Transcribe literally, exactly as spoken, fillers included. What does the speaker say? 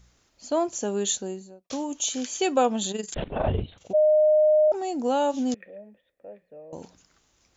Солнце вышло из-за тучи, все бомжи собрались в кучу. Самый главный бомж сказал: